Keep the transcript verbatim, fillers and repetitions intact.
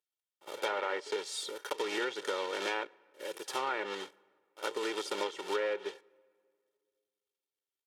about ISIS a couple of years ago, and that, at the time, I believe was the most read